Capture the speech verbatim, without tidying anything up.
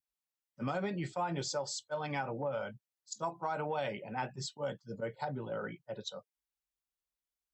The moment you find yourself spelling out a word, stop right away and add this word to the vocabulary editor.